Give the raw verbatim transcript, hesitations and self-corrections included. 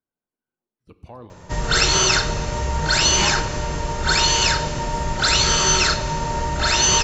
The Parliament.